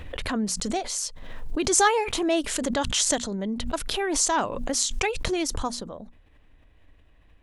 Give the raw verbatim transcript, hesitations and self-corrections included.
It comes to this. We desire to make for the Dutch settlement of Curaçao as straightly as possible.